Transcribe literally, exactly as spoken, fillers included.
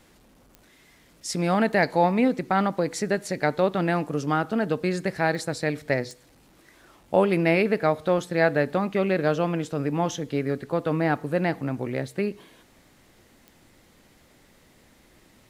Σημειώνεται ακόμη ότι πάνω από εξήντα τοις εκατό των νέων κρουσμάτων εντοπίζεται χάρη στα self-test. Όλοι οι νέοι δεκαοκτώ έως τριάντα ετών και όλοι οι εργαζόμενοι στον δημόσιο και ιδιωτικό τομέα που δεν έχουν εμβολιαστεί